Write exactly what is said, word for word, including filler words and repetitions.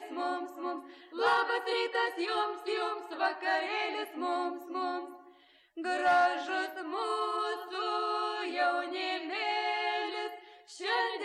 Mums, mums, labas rytas jums, jums vakarėlis mums, mums. Gražus mūsų jaunimėlis šiandien.